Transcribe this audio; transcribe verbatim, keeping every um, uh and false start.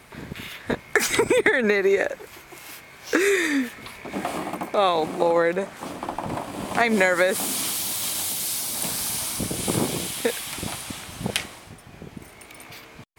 You're an idiot. Oh, Lord. I'm nervous.